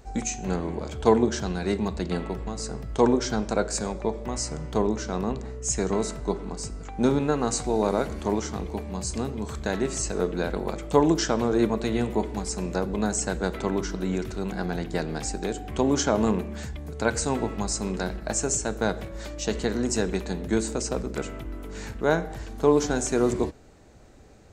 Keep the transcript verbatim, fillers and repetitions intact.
üç növü var. Torluq şanı regmatogen qopması, torluq şanı traksion qopması, torluq şanın seroz qopmasıdır. Növündən asılı olaraq torluq şanı qopmasının müxtəlif səbəbləri var. Torluq şanı regmatogen qopmasında buna səbəb torluq şanda yırtığın əmələ gəlməsidir. Torluq şanın traksion qopmasında əsas səbəb şəkərli diabetin göz fəsadıdır və torluq şanı seroz qopması